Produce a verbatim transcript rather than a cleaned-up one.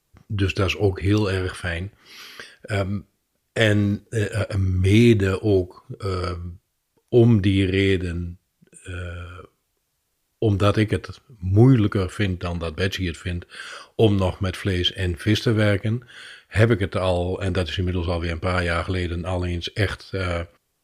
Dus dat is ook heel erg fijn. Um, en uh, mede ook uh, om die reden, uh, omdat ik het moeilijker vind dan dat Betsy het vindt, om nog met vlees en vis te werken, heb ik het al, en dat is inmiddels alweer een paar jaar geleden, al eens echt uh,